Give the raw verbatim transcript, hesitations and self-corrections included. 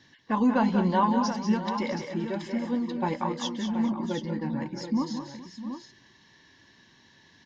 Darüber hinaus wirkte er federführend bei Ausstellungen über den Dadaismus.